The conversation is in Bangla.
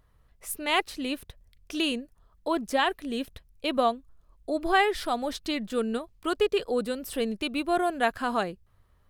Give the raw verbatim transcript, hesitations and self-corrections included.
স্ন্যাচ লিফট, ক্লিন ও জার্ক লিফট এবং উভয়ের সমষ্টির জন্য প্রতিটি ওজন শ্রেণিতে বিবরণ রাখা হয়।